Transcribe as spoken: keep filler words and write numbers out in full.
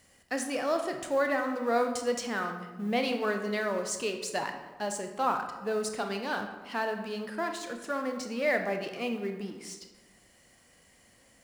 As the elephant tore down the road to the town, many were the narrow escapes that, as they thought, those coming up had of being crushed or thrown into the air by the angry beast.